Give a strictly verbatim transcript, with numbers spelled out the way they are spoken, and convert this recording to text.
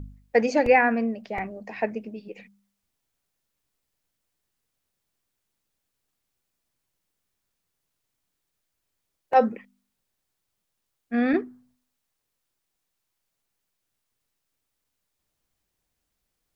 فدي شجاعة منك يعني وتحدي كبير. صبر. امم.